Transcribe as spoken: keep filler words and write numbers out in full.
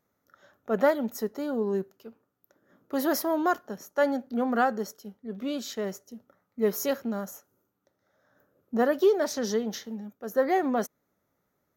Подарим цветы и улыбки. Пусть восьмое марта станет днем радости, любви и счастья для всех нас. Дорогие наши женщины, поздравляем вас